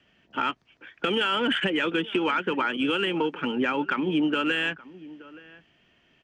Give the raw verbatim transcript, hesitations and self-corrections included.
嚇，咁樣有句笑話就話，如果你冇朋友感染咗咧，